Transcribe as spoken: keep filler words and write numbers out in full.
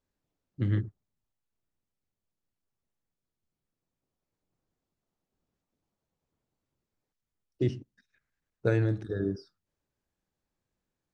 Ujú. Sí, también me enteré de eso.